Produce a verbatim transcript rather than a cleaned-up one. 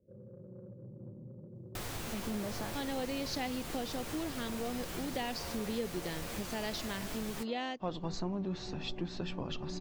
خانواده شهید پاشاپور همراه او در سوریه بودند. پسرش مهدی میگوید حاج قاسمو دوست داشت دوست داشت با حاج قاسم